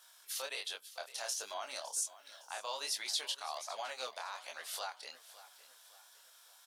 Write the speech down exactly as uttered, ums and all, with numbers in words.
footage of, of testimonials. I have all these research calls. I want to go back and reflect and